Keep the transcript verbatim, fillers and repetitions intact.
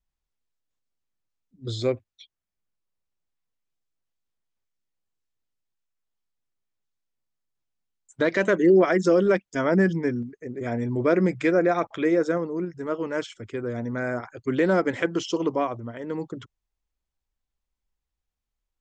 بالظبط. ده كتب ايه؟ وعايز اقول لك كمان ان ال... ال- يعني المبرمج كده ليه عقليه زي ما نقول دماغه ناشفه كده، يعني ما كلنا ما بنحب الشغل بعض مع ان ممكن تكون.